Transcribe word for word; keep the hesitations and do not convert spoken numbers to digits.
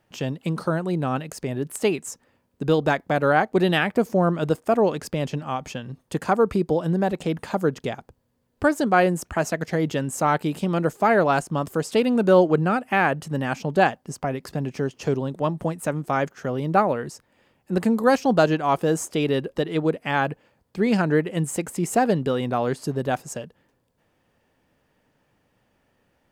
in currently non-expanded states. The Build Back Better Act would enact a form of the federal expansion option to cover people in the Medicaid coverage gap. President Biden's press secretary Jen Psaki came under fire last month for stating the bill would not add to the national debt, despite expenditures totaling one point seven five trillion dollars. And the Congressional Budget Office stated that it would add three hundred sixty-seven billion dollars to the deficit.